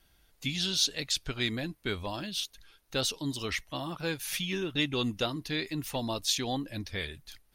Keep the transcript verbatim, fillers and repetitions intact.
Dieses Experiment beweist, dass unsere Sprache viel redundante Information enthält.